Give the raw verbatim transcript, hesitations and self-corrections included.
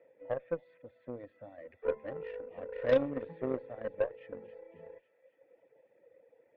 Office for Suicide Prevention are trained suicide veterans.